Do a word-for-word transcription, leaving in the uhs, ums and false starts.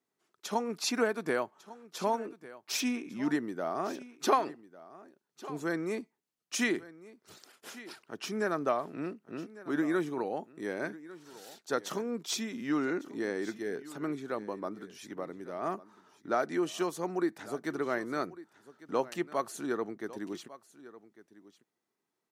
청취로 해도 돼요. 청취율입니다. 청. 청소했니? 취. 아, 취내 난다. 응? 응? 뭐 이런 이런 식으로. 예. 자, 청취율. 예, 이렇게 삼행시를 한번 만들어 주시기 바랍니다. 라디오 쇼 선물이 다섯 개 들어가 있는 럭키 박스를 여러분께 드리고 싶.